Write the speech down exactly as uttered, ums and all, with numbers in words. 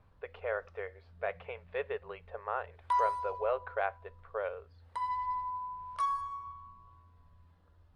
the characters that came vividly to mind from the well-crafted prose.